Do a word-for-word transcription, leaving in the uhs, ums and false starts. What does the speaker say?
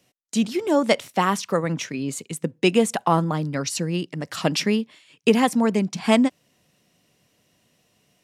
Did you know that Fast Growing Trees is the biggest online nursery in the country? It has more than ten